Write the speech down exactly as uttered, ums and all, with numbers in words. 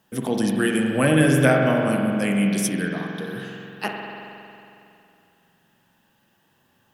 difficulties breathing, when is that moment when they need to see their doctor?